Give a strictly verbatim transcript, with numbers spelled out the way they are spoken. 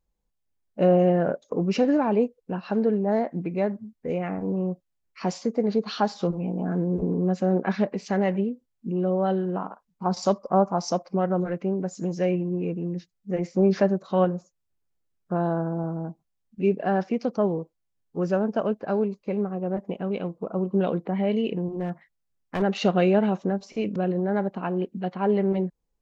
آآ ومش هاكذب عليك، لا الحمد لله بجد يعني حسّيت إن في تحسُّن، يعني عن مثلًا آخر السنة دي اللي هو ال اتعصّبت آه، اتعصّبت مرّة، مرّتين، بس مش زي ال زي السنين اللي فاتت خالص. ف بيبقى في تطوُّر. وزي ما أنت قُلت أول كلمة عجبتني أوي أو أول جملة قُلتها لي، إن أنا مش هاغيّرها في نَفْسي، بل إن أنا باتعل باتعلّم منها.